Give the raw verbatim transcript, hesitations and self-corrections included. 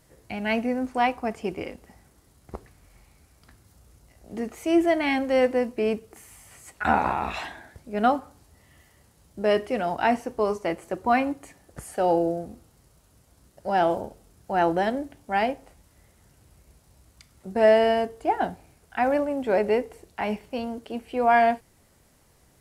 and I didn't like what he did. The season ended a bit, ah, you know, but you know, I suppose that's the point, so, well, well done, right? But yeah, I really enjoyed it. I think if you are